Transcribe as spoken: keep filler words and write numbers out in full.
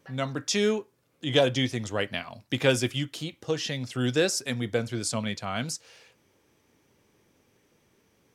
Number two, you got to do things right now. Because if you keep pushing through this, and we've been through this so many times,